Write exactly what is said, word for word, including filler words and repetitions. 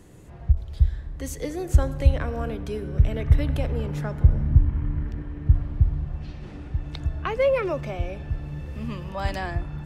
This isn't something I want to do, and it could get me in trouble. I think I'm okay. Mm-hmm. Why not?